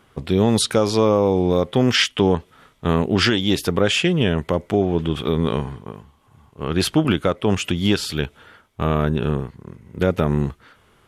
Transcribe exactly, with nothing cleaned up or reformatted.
И он сказал о том, что уже есть обращение по поводу республик о том, что если, да, там,